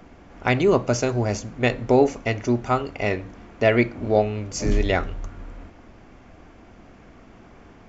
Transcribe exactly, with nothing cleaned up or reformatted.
I knew A Person Who has Met Both Andrew Phang and Derek Wong Zi Liang